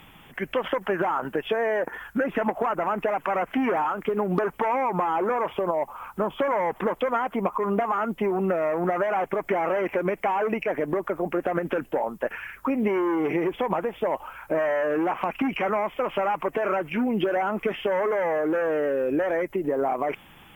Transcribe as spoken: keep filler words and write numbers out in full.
piuttosto pesante, cioè noi siamo qua davanti alla paratia anche in un bel po', ma loro sono non solo plotonati ma con davanti un, una vera e propria rete metallica che blocca completamente il ponte, quindi insomma adesso eh, la fatica nostra sarà poter raggiungere anche solo le, le reti della Val